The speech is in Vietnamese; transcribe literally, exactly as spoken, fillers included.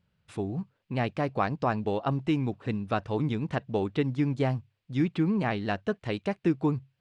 Phủ, Ngài cai quản toàn bộ âm tiên ngục hình và thổ nhưỡng thạch bộ trên dương gian, dưới trướng Ngài là tất thảy các tư quân,